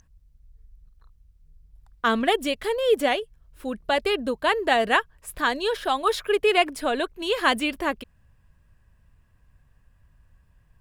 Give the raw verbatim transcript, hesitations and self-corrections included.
আমরা যেখানেই যাই, ফুটপাতের দোকানদাররা স্থানীয় সংস্কৃতির এক ঝলক নিয়ে হাজির থাকে।